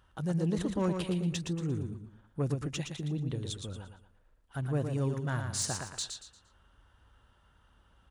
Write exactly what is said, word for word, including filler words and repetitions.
And then the little boy came into the room where the projecting windows were, and where the old man sat.